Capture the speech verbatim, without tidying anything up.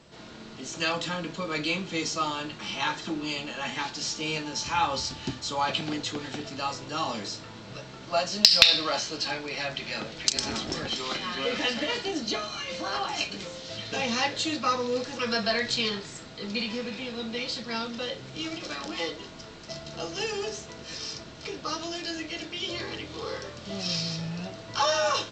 It's now time to put my game face on. I have to win, and I have to stay in this house so I can win two hundred fifty thousand dollars. Let's enjoy the rest of the time we have together, because it's worth it. Because this is joy flowing. I had to choose Babamoo because I have a better chance of beating him in the elimination round, but even if I win, I lose, because Babamoo doesn't get to be here anymore. Ah!